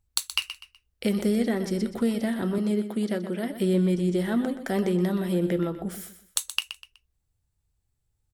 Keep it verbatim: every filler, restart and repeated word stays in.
Ente y'erangi erikwera hamwe n'erikwiragura eyemereire hamwe kandi eine amahembe magufu.